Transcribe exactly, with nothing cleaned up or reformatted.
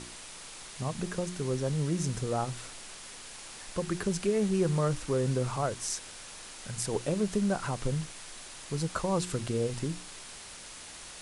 not because there was any reason to laugh, but because gaiety and mirth were in their hearts, and so everything that happened was a cause for gaiety.